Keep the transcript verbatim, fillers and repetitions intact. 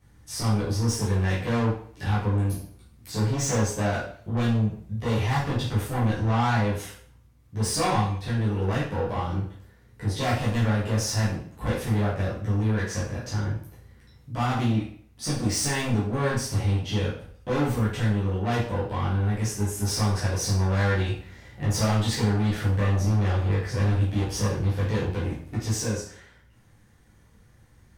song that was listed in that Go album. And so he says that when they happened to perform it live, the song turned a little light bulb on, because Jack had never, I guess, hadn't quite figured out that the lyrics at that time. Bobby simply sang the words to Hey Gyp over Turn Your Little Light Bulb On, and I guess this, the songs had a similarity. And so I'm just going to read from Ben's email here, because I know he'd be upset at me if I didn't, but he, it just says,